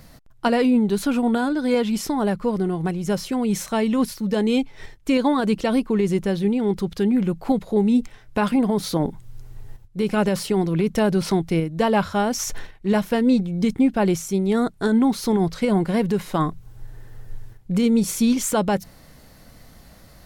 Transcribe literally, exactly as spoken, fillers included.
À la une de ce journal, réagissant à l'accord de normalisation israélo-soudanais, Téhéran a déclaré que les États-Unis ont obtenu le compromis par une rançon. Dégradation de l'état de santé d'Al-Ahras, la famille du détenu palestinien annonce son entrée en grève de faim. Des missiles s'abattent